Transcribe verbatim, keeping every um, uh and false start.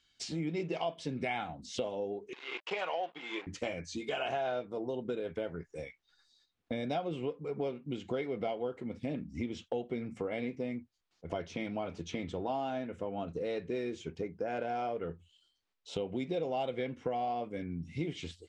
You need the ups and downs. So it can't all be intense. You got to have a little bit of everything. And that was what, what was great about working with him. He was open for anything. If I change, wanted to change a line, if I wanted to add this or take that out. or So we did a lot of improv, and he was just a